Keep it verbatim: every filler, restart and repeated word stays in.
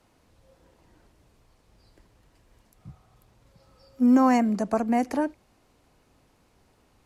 No hem de permetre